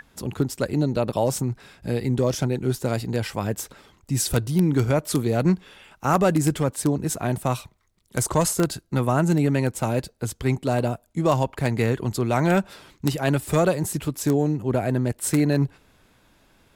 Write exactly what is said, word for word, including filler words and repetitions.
und KünstlerInnen da draußen äh, in Deutschland, in Österreich, in der Schweiz, die es verdienen, gehört zu werden. Aber die Situation ist einfach, es kostet eine wahnsinnige Menge Zeit, es bringt leider überhaupt kein Geld und solange nicht eine Förderinstitution oder eine Mäzenin